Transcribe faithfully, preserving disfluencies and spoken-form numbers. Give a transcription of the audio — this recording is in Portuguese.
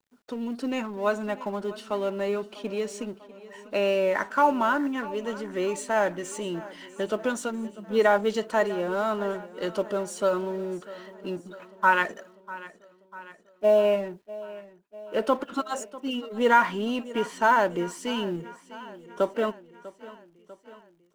Tô muito nervosa, né, como eu tô te falando, aí eu queria, assim, eh, acalmar a minha vida de vez, sabe, assim, eu tô pensando em virar vegetariana, eu tô pensando em parar é, eu tô pensando, assim, virar hippie, sabe, assim, tô pen